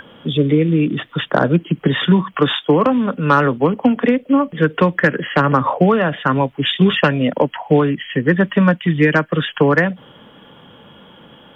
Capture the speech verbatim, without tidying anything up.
želeli izpostaviti prisluh prostorom malo bolj konkretno, zato ker sama hoja, samo poslušanje ob hoji seveda tematizira prostore.